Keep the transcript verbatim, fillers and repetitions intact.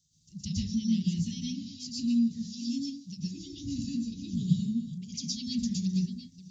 definitely is a thing. So when you're feeling the overwhelming sense of overwhelm, it's really important to